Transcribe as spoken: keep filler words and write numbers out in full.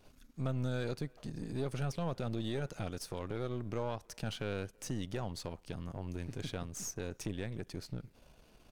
Men jag, tycker, jag får känslan av att du ändå ger ett ärligt svar. Det är väl bra att kanske tiga om saken om det inte känns tillgängligt just nu.